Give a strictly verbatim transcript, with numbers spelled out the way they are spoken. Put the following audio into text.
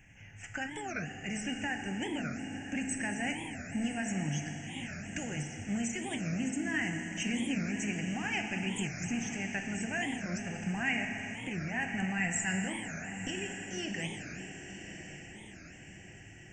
в которых результаты выборов предсказать невозможно. То есть мы сегодня не знаем, через две недели Майя победит, извините, что я так называю, просто вот Майя, приятно, Майя Санду, или Игорь.